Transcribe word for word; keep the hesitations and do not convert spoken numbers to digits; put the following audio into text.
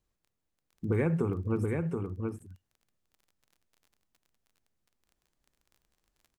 بجد ولا بتهزر؟ بجد ولا بتهزر؟